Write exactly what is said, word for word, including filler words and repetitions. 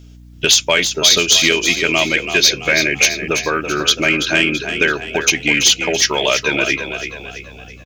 Despite the socio-economic disadvantage, the Burghers maintained their Portuguese cultural identity.